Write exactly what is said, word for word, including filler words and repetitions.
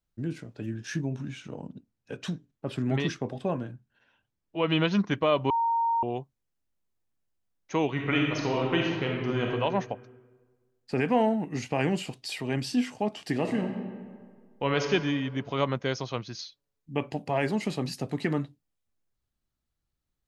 Mieux, tu vois. T'as YouTube en plus, genre, y a tout, absolument tout, je sais Mais, pas pour toi, mais. ouais, mais imagine t'es pas abonné au, tu vois, au replay, parce qu'au replay, il faut quand même donner un peu d'argent, je crois. Ça dépend, hein. Je- par exemple, sur, sur M six, je crois, tout est gratuit, hein. Ouais, mais est-ce qu'il y a des, des programmes intéressants sur M six? Bah, pour- par exemple, tu vois, sur M six, t'as Pokémon.